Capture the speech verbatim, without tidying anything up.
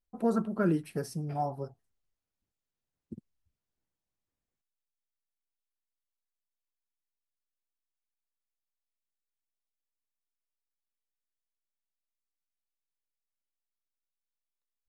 pós-apocalíptica, assim, nova.